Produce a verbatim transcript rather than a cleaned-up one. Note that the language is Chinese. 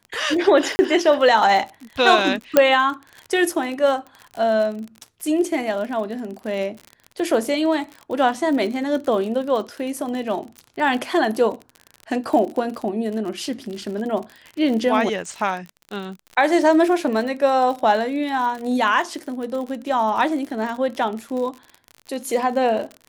我就接受不了哎，那我很亏啊，就是从一个呃金钱角度上我就很亏。就首先因为我主要现在每天那个抖音都给我推送那种让人看了就很恐婚恐育的那种视频，什么那种认真花野菜，嗯，而且他们说什么那个怀了孕啊，你牙齿可能会都会掉，而且你可能还会长出就其他的